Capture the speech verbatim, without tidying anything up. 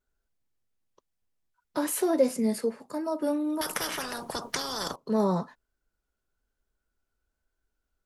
あ、そうですね。そう、他の文学部のことを、まあ、